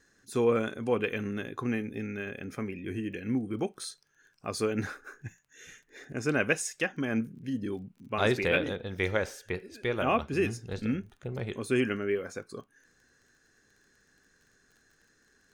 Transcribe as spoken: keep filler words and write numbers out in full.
så var det en, kom det in en, en familj och hyrde en moviebox. Alltså en, en sån här väska med en videobandspelare. Ja, just det. En V H S-spelare. Ja, precis. Mm, mm. Och så hyrde de en V H S också.